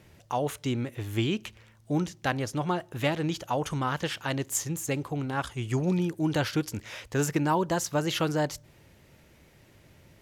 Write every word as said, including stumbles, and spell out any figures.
auf dem Weg. Und dann jetzt nochmal, werde nicht automatisch eine Zinssenkung nach Juni unterstützen. Das ist genau das, was ich schon seit